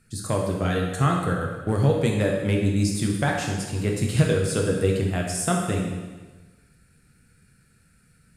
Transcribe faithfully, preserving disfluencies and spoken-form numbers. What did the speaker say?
which is called Divide and Conquer. We're hoping that maybe these two factions can get together so that they can have something